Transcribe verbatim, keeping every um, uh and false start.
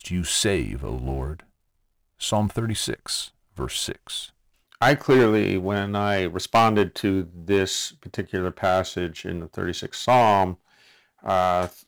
you save, O Lord. Psalm thirty-six, verse six. I clearly, when I responded to this particular passage in the thirty-sixth Psalm, uh,